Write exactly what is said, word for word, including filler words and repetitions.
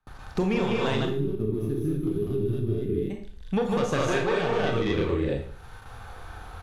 তুমি অনলাইন মোক সঁচাকৈ